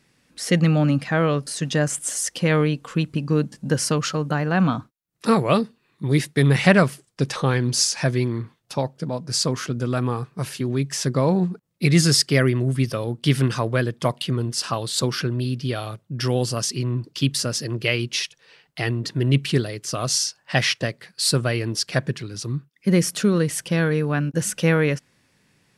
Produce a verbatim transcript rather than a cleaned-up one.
Sydney Morning Herald suggests scary, creepy good, the social dilemma. Oh, well, we've been ahead of the times having talked about the social dilemma a few weeks ago. It is a scary movie, though, given how well it documents how social media draws us in, keeps us engaged, and manipulates us. Hashtag surveillance capitalism. It is truly scary when the scariest